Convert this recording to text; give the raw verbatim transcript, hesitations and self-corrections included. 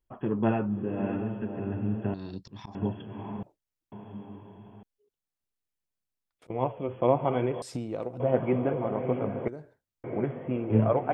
أكتر بلد آه، نفسك إنك أنت تروحها في مصر؟ في مصر الصراحة أنا نفسي أروح دهب جدا، ما رحتش قبل كده، ونفسي مم. أروح